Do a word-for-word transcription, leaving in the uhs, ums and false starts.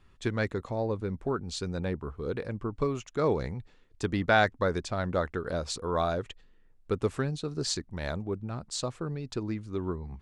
to make a call of importance in the neighborhood and proposed going, to be back by the time Doctor S. arrived, but the friends of the sick man would not suffer me to leave the room.